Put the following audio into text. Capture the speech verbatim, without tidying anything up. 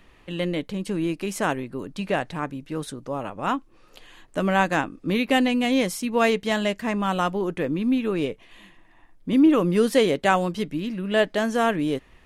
လက်နက်ထိန်းချုပ်ရေးကိစ္စတွေကိုအဓိကထားပြီးပြောဆိုသွားတာပါသမ္မတကအမေရိကန်နိုင်ငံရဲ့စီးပွားရေးပြန်လည်ခိုင်မာလာဖို့အတွက်မိမိတို့ရဲ့မိမိတို့မျိုးဆက်ရဲ့တာဝန်ဖြစ်ပြီးလူလက်တန်းစားတွေရဲ့